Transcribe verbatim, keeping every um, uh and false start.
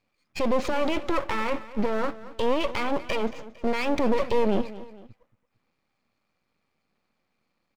She decided to add the A and S line to the A V.